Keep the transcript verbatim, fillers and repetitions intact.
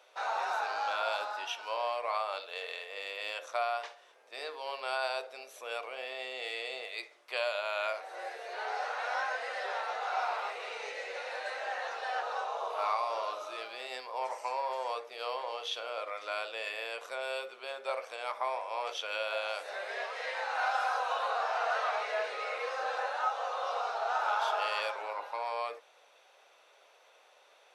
ما تشمر عليها تبغى تنصرك عازبين أرحوت يوشر لليخد بدرخ حوشة شير أرحوت